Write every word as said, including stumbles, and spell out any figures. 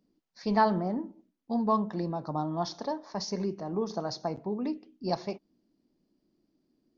Finalment, un bon clima com el nostre facilita l'ús de l'espai públic i afecta